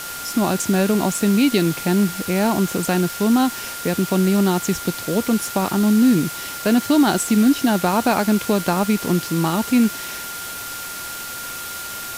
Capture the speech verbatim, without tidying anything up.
nur als Meldung aus den Medien kennen. Er und seine Firma werden von Neonazis bedroht, und zwar anonym. Seine Firma ist die Münchner Werbeagentur David und Martin.